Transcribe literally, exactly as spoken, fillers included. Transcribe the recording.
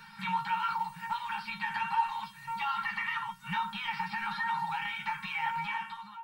Último trabajo. Ahora sí te atrapamos. Ya te tenemos. No quieras hacernos enojo, Garrett.